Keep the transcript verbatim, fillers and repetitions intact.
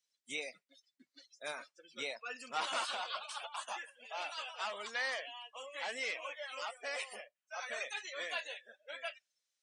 예. 아, 잠시만, 예. 빨리 좀. 아, 아, 아, 원래, 아니, 앞에, 자, 앞에, 여기까지, 여기까지, 예. 여기까지.